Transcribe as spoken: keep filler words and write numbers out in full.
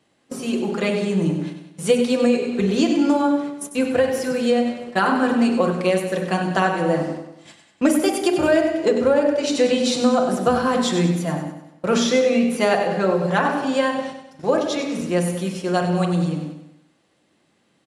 України, з якими плідно співпрацює камерний оркестр Кантабіле. Мистецькі проєкти, проєкти щорічно збагачуються, розширюється географія творчих зв'язків філармонії.